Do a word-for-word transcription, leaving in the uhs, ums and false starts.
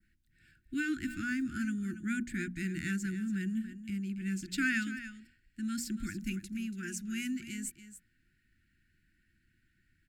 Well, if I'm on a road trip and as a woman and even as a child, the most important thing to me was when is